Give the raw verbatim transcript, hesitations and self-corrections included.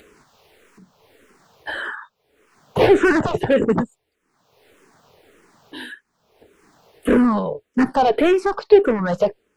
それとそれです。そう。だから転職というかもめちゃ